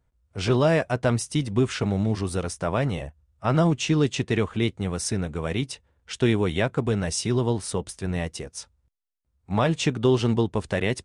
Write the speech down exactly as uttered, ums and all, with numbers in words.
Желая отомстить бывшему мужу за расставание, она учила четырехлетнего сына говорить, что его якобы насиловал собственный отец. Мальчик должен был повторять